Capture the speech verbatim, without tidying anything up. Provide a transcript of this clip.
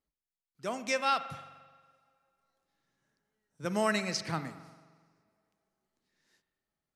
Don't give up. The morning is coming.